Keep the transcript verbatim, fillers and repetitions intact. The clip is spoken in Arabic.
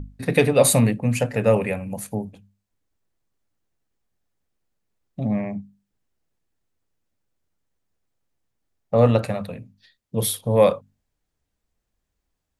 كده كده أصلا بيكون بشكل دوري يعني المفروض. مم. أقول لك أنا طيب. بص هو